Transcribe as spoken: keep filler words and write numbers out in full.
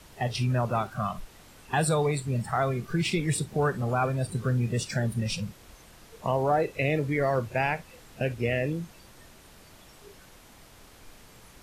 at gmail dot com. As always, we entirely appreciate your support in allowing us to bring you this transmission. All right, and we are back again.